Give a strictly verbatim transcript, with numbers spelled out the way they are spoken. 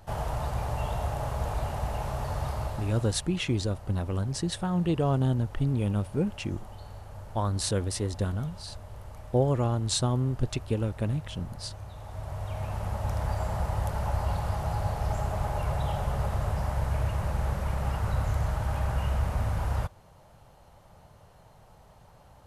The other species of benevolence is founded on an opinion of virtue, on services done us, or on some particular connections.